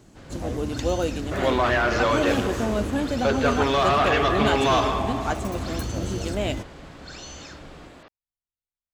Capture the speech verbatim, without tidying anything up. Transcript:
뭐라고 얘기냐면 والله عز وجل 보통은 설날 때도 اتقوا الله رحمكم الله 아침에 점심쯤에